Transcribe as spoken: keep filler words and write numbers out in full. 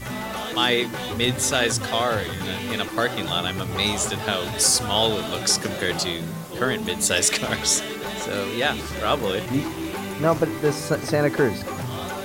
my mid-sized car in a, in a parking lot, I'm amazed at how small it looks compared to current mid-sized cars. So yeah, probably. No, but this Santa Cruz.